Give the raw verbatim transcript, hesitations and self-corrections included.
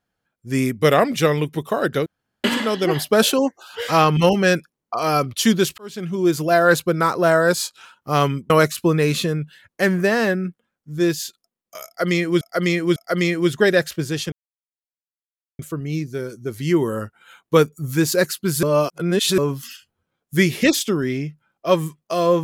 the "but I'm Jean-Luc Picard, don't you know that I'm special" uh, moment um, to this person who is Laris but not Laris. Um, no explanation, and then this. Uh, I mean, it was. I mean, it was. I mean, it was great exposition for me, the the viewer. But this exposition uh, of the history of of